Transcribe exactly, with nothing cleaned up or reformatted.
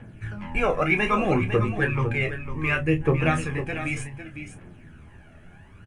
Io rivedo molto di quello che mi ha detto Brass in intervista